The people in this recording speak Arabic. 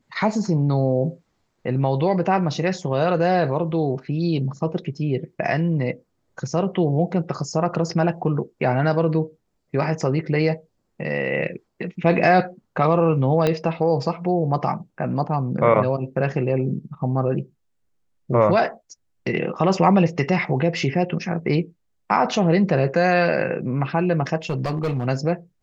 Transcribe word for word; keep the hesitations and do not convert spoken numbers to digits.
حاسس انه الموضوع بتاع المشاريع الصغيرة ده برضه فيه مخاطر كتير، لأن خسارته ممكن تخسرك رأس مالك كله. يعني أنا برضه في واحد صديق ليا، آه، فجأة قرر إن هو يفتح هو وصاحبه مطعم. كان مطعم اللي اه. هو الفراخ اللي هي المحمرة دي. وفي اه. وقت آه، خلاص وعمل افتتاح وجاب شيفات ومش عارف إيه، قعد شهرين ثلاثة، محل ما خدش الضجة المناسبة.